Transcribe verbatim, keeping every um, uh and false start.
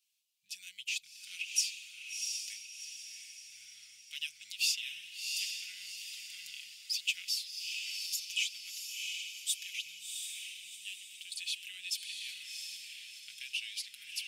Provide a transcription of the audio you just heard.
динамичным, кажется молодым. Понятно, не все. Некоторые компании сейчас достаточно в этом успешны. Я не буду здесь приводить примеры, но, опять же, если говорить